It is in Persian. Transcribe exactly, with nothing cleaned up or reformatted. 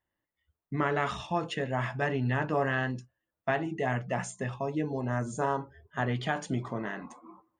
ملخ‌ها که رهبری ندارند ولی در دسته‌های منظم حرکت می‌کنند